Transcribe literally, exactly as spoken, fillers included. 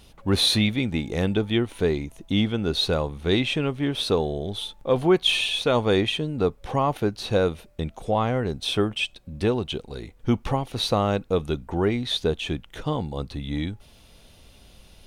receiving the end of your faith, even the salvation of your souls, of which salvation the prophets have inquired and searched diligently, who prophesied of the grace that should come unto you,